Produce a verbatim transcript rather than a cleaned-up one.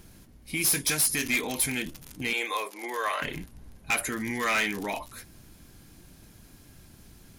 He suggested the alternate name of Moorine, after Moorine Rock.